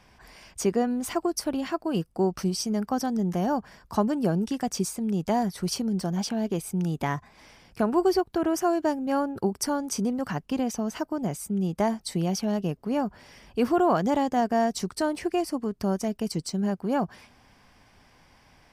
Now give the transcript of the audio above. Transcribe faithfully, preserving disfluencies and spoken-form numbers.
지금 사고 처리하고 있고 불씨는 꺼졌는데요. 검은 연기가 짙습니다. 조심 운전하셔야겠습니다. 경부고속도로 서울 방면 옥천 진입로 갓길에서 사고 났습니다. 주의하셔야겠고요. 이후로 원활하다가 죽전 휴게소부터 짧게 주춤하고요.